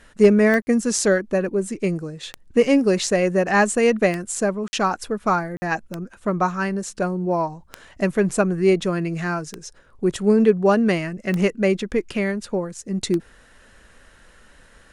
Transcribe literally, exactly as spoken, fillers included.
The Americans assert that it was the English. The English say that as they advanced, several shots were fired at them from behind a stone wall and from some of the adjoining houses, which wounded one man and hit Major Pitcairn's horse in two.